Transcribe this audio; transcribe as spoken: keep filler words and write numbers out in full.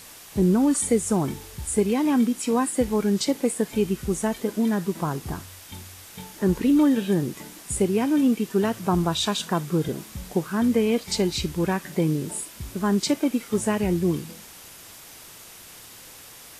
În noul sezon, seriale ambițioase vor începe să fie difuzate una după alta. În primul rând, serialul intitulat Bambașașca Bârâ, cu Hande Ercel și Burak Deniz, va începe difuzarea luni.